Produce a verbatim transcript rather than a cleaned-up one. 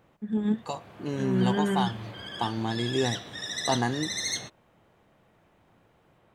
อือฮึ ก็ อือืม เราก็ฟัง ม ฟังมาเรื่อย ๆ ตอนนั้น